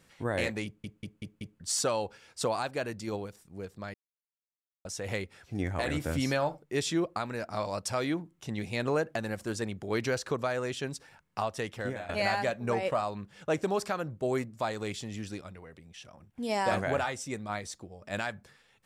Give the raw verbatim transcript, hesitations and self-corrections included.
Right. And they, so, so I've got to deal with, with my, I say, hey, can you help any female issue? I'm going to, I'll tell you, can you handle it? And then if there's any boy dress code violations, I'll take care yeah. of that. Yeah, and I've got no right. problem. Like the most common boy violation is usually underwear being shown. Yeah. That's okay. What I see in my school. And I've,